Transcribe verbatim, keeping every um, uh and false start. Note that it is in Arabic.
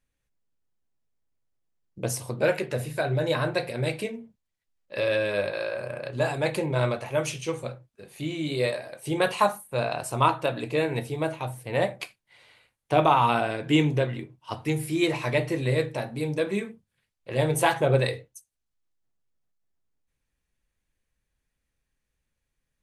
بس خد بالك انت في في المانيا عندك اماكن، آه لا اماكن ما, ما تحلمش تشوفها. في في متحف، آه، سمعت قبل كده ان في متحف هناك تبع بي ام دبليو، حاطين فيه الحاجات اللي هي بتاعت بي ام دبليو اللي هي من ساعه ما بدات.